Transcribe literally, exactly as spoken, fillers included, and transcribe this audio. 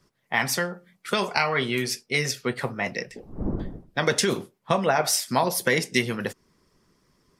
Answer, twelve hour use is recommended. Number two, Home Lab's small space dehumidifier.